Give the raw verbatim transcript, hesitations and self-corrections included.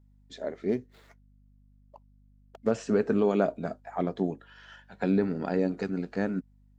مش عارف ايه. بس بقيت اللي هو لا لا على طول هكلمهم ايا كان اللي كان